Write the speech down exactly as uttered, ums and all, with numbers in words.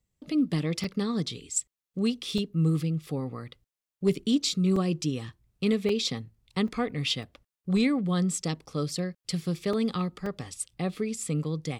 developing better technologies. We keep moving forward. With each new idea, innovation, and partnership, we're one step closer to fulfilling our purpose every single day.